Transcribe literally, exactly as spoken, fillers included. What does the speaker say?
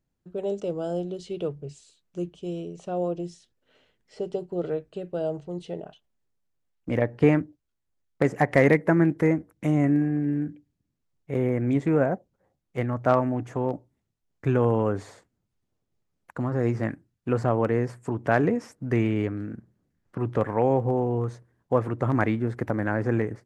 con el tema de los siropes, ¿de qué sabores se te ocurre que puedan funcionar? Mira que, pues acá directamente en, en mi ciudad he notado mucho los, ¿cómo se dicen? Los sabores frutales de mm, frutos rojos o de frutos amarillos que también a veces les,